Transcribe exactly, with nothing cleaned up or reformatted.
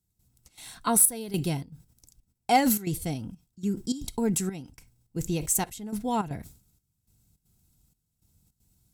I'll say it again. Everything you eat or drink, with the exception of water,